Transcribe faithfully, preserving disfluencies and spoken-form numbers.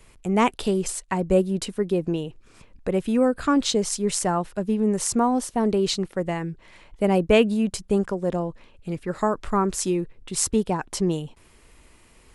In that case, I beg you to forgive me. But if you are conscious yourself of even the smallest foundation for them, then I beg you to think a little, and if your heart prompts you, to speak out to me.